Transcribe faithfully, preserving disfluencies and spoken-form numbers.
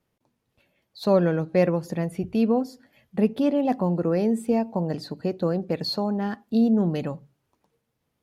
Sólo los verbos transitivos requieren la congruencia con el sujeto en persona y número.